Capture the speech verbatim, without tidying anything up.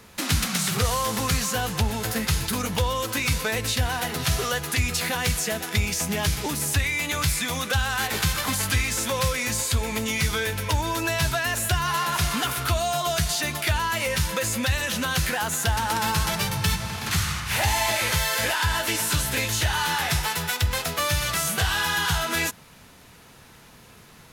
Спробуй забути турботи й печаль, летить хай ця пісня у синю цю даль. Пусти свої сумніви у небеса, навколо чекає безмежна краса. Гей, радість зустрічай!